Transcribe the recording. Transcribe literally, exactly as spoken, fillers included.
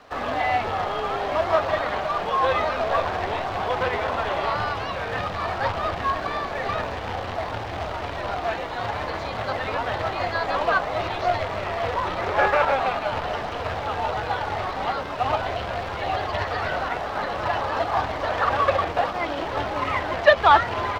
ちょっと待って。